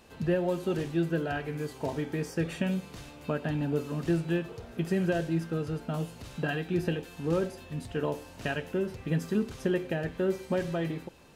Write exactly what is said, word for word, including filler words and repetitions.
They have also reduced the lag in this copy paste section, but I never noticed it. It seems that these cursors now directly select words instead of characters. You can still select characters, but by default